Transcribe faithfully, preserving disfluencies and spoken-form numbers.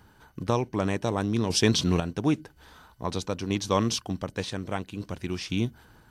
del planeta l'any mil nou-cents noranta-vuit. Els Estats Units, doncs, comparteixen rànquing, per dir-ho així,